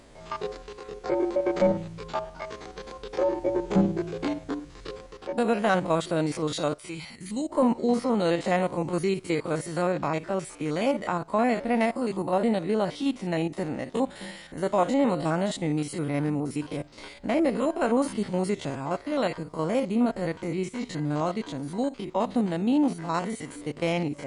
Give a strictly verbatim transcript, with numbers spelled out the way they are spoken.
Dobar dan, poštovani slušalci. Zvukom uslovno rečeno kompozicije koja se zove Bajkalski led, a koja je pre nekoliko godina bila hit na internetu, započinjemo današnju emisiju Vreme muzike. Naime, grupa ruskih muzičara otkrila je kako led ima karakterističan melodičan zvuk i potom na minus dvadeset stepeni